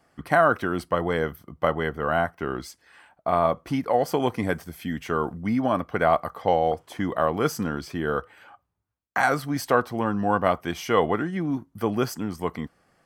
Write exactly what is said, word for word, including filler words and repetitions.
characters by way of by way of their actors. Uh, Pete, also looking ahead to the future, we want to put out a call to our listeners here. As we start to learn more about this show, what are you, the listeners, looking for?